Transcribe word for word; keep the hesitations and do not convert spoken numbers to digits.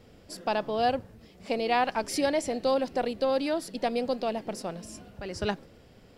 Para poder generar acciones en todos los territorios y también con todas las personas. ¿Cuáles son las